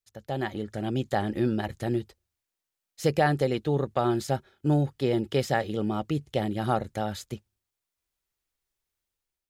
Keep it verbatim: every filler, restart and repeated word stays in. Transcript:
tänä iltana mitään ymmärtänyt. Se käänteli turpaansa nuuhkien kesäilmaa pitkään ja hartaasti.